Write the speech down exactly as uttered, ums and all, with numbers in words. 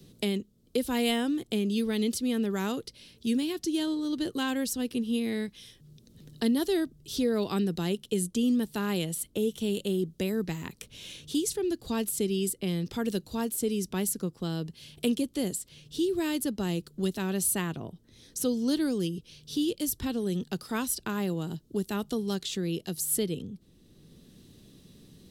And if I am, and you run into me on the route, you may have to yell a little bit louder so I can hear. Another hero on the bike is Dean Mathias, a k a. Bareback. He's from the Quad Cities and part of the Quad Cities Bicycle Club. And get this, he rides a bike without a saddle. So literally, he is pedaling across Iowa without the luxury of sitting.